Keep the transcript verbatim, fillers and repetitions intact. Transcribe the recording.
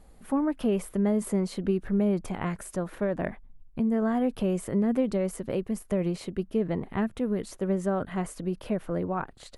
former case, the medicine should be permitted to act still further. In the latter case, another dose of APIS thirty should be given, after which the result has to be carefully watched.